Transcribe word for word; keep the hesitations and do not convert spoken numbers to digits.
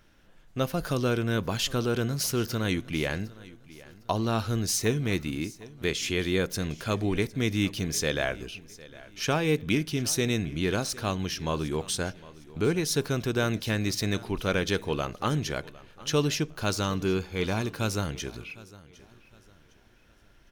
Nafakalarını başkalarının sırtına yükleyen, Allah'ın sevmediği ve şeriatın kabul etmediği kimselerdir. Şayet bir kimsenin miras kalmış malı yoksa, böyle sıkıntıdan kendisini kurtaracak olan ancak çalışıp kazandığı helal kazancıdır.